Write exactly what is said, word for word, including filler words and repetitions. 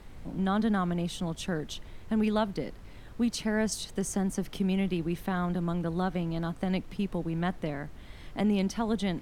non-denominational church, and we loved it. We cherished the sense of community we found among the loving and authentic people we met there, and the intelligent,